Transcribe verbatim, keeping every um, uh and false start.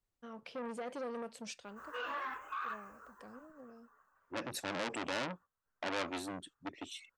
Ah, okay. Und wie seid ihr dann immer zum Strand gefahren? Oder gegangen? Oder? Wir hatten zwar ein Auto da, aber wir sind wirklich